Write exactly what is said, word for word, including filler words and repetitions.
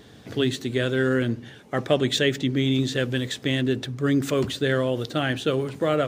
police together, and our public safety meetings have been expanded to bring folks there all the time. So it was brought up